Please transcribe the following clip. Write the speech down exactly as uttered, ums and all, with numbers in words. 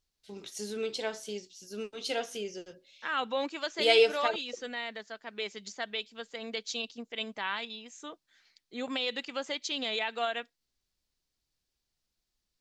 Preciso muito tirar o siso, preciso muito tirar o siso. Ah, o bom é que você livrou ficava... isso, né, da sua cabeça, de saber que você ainda tinha que enfrentar isso e o medo que você tinha. E agora